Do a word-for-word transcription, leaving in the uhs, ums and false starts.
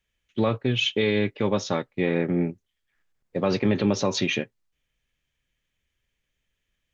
Polacas é kielbasa, que é, hum, é basicamente uma salsicha.